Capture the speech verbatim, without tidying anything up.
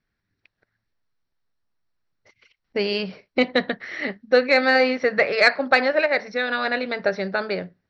Sí. ¿Tú qué me dices? De- ¿Acompañas el ejercicio de una buena alimentación también?